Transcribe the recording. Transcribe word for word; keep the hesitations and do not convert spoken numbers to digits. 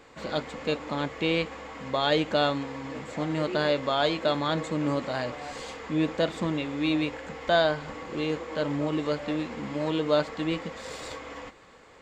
अक्ष के कांटे बाई का शून्य होता है, बाई का मान शून्य होता है। विविक्तर शून्य, विविक्ता विविक्तर मूल वास्तविक मूल वास्तविक